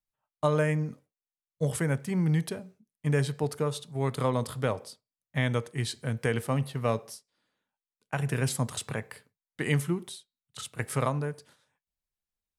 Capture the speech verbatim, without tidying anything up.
Alleen ongeveer na tien minuten in deze podcast wordt Roland gebeld. En dat is een telefoontje wat eigenlijk de rest van het gesprek beïnvloedt. Het gesprek verandert.